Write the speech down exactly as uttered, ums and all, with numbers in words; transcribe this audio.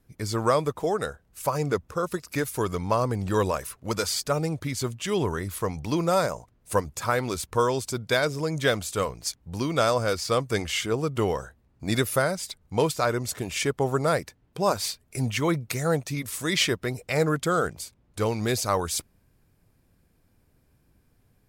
is around the corner. Find the perfect gift for the mom in your life with a stunning piece of jewelry from Blue Nile. From timeless pearls to dazzling gemstones, Blue Nile has something she'll adore. Need it fast? Most items can ship overnight. Plus, enjoy guaranteed free shipping and returns. Don't miss our... Sp-